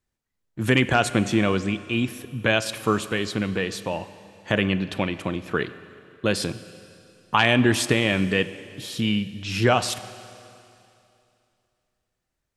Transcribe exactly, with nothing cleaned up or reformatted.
Vinny Pasquantino is the eighth best first baseman in baseball heading into twenty twenty-three. Listen, I understand that he just